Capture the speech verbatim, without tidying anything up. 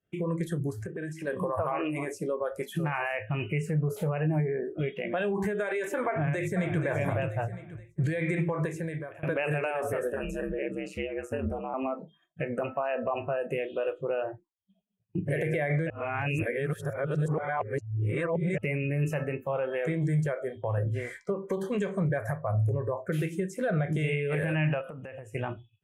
কোনো কিছু বুঝতে পেরেছিলেন, কোনো হাড় ভেঙেছিল বা কিছু? না, এখন কিছু বুঝতে পারিনি ওই ওই টাইম। মানে উঠে দাঁড়িয়েছেন বাট দেখছেন একটু ব্যথা ব্যথা দুই একদিন পর দেখছেন এই ব্যথাটা ব্যথাটা বেশি হয়ে গেছে। তখন আমার একদম পায়ে বাম পায়ে দিয়ে একবারে পুরো এটা কি এক দুই তিন দিন চার দিন পরে তিন দিন চার দিন পরে তো প্রথম যখন ব্যথা পান কোনো ডক্টর দেখিয়েছিলেন নাকি? ওইখানে ডক্টর দেখাছিলাম।